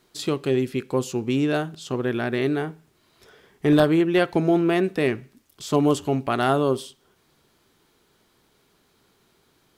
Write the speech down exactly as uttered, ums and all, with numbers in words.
que edificó su vida sobre la arena. En la Biblia comúnmente somos comparados